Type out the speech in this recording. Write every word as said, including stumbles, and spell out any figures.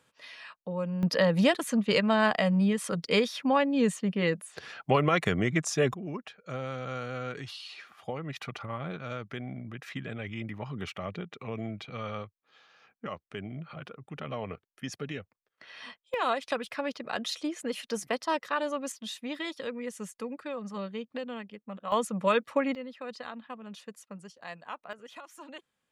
Und, äh, wir, das sind wie immer, äh, Nils und ich. Moin Nils, wie geht's? Moin Maike, mir geht's sehr gut. Äh, ich freue mich total, äh, bin mit viel Energie in die Woche gestartet und, äh, ja, bin halt guter Laune. Wie ist bei dir? Ja, ich glaube, ich kann mich dem anschließen. Ich finde das Wetter gerade so ein bisschen schwierig. Irgendwie ist es dunkel und soll regnen und dann geht man raus im Wollpulli, den ich heute anhabe, und dann schwitzt man sich einen ab. Also, ich habe so nicht